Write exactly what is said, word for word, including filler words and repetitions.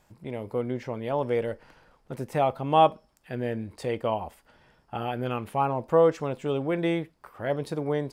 you know, go neutral on the elevator, let the tail come up, and then take off. Uh, and then on final approach, when it's really windy, grab into the wind,